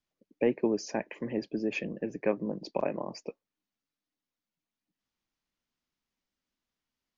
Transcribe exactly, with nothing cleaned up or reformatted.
Baker was sacked from his position as the government spymaster.